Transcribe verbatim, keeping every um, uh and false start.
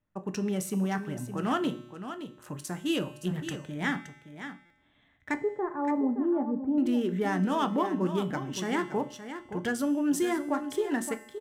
kwa kutumia simu yako ya mkononi. Fursa hiyo inatokea. Katika awamu hii ya vipindi vya Noah Bongo Jenga Maisha Yako, tutazungumzia kwa kina